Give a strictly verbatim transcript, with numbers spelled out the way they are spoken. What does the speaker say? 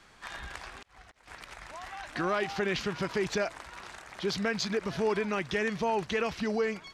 Great finish from Fifita. Just mentioned it before, didn't I? Get involved, get off your wing.